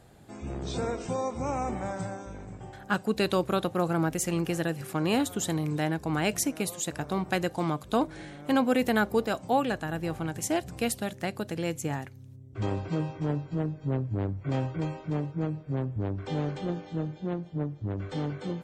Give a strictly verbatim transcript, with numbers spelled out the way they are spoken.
Σε φοβάμαι. Ακούτε το πρώτο πρόγραμμα της ελληνικής ραδιοφωνίας στους ενενήντα ένα κόμμα έξι και στους εκατόν πέντε κόμμα οκτώ, ενώ μπορείτε να ακούτε όλα τα ραδιόφωνα της ΕΡΤ και στο ερτέκο τελεία τζι άρ.